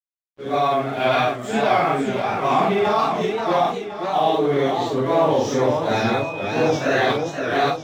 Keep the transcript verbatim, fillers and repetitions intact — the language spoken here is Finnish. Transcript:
joka on ää, sydänrahaa ja, ja, ja autoyliopiston talousjohtajana.